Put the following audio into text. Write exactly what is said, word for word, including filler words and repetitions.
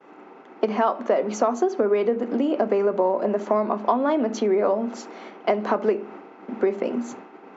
It helped that resources were readily available in the form of online materials and public briefings.